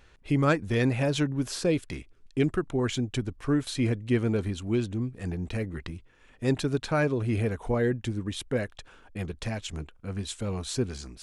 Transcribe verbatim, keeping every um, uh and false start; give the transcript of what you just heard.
He might then hazard with safety, in proportion to the proofs he had given of his wisdom and integrity, and to the title he had acquired to the respect and attachment of his fellow citizens.